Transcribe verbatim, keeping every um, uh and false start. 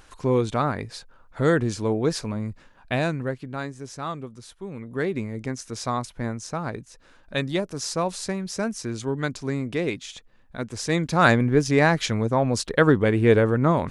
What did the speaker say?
closed eyes, heard his low whistling, and recognized the sound of the spoon grating against the saucepan's sides, and yet the self-same senses were mentally engaged, at the same time in busy action with almost everybody he had ever known.